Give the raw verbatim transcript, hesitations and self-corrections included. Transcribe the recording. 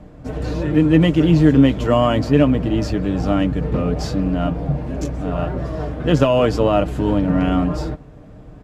They, they make it easier to make drawings. They don't make it easier to design good boats. And uh, uh, there's always a lot of fooling around.